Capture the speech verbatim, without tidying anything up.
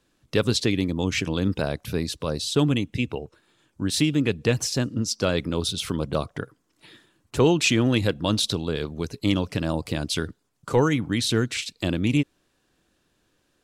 Devastating emotional impact faced by so many people receiving a death sentence diagnosis from a doctor. Told she only had months to live with anal canal cancer, Corey researched and immediately